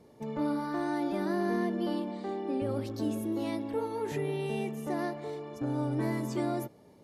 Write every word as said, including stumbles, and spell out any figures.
Полями легкий снег кружится, словно звезд.